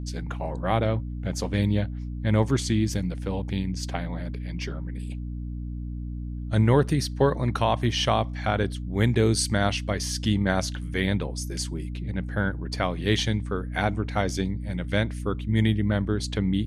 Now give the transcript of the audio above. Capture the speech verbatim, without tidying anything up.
in Colorado, Pennsylvania, and overseas in the Philippines, Thailand, and Germany. A Northeast Portland coffee shop had its windows smashed by ski mask vandals this week in apparent retaliation for advertising an event for community members to meet